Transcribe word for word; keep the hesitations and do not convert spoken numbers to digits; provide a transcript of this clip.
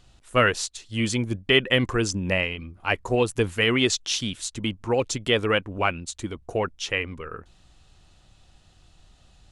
First, using the dead emperor's name, I caused the various chiefs to be brought together at once to the court chamber.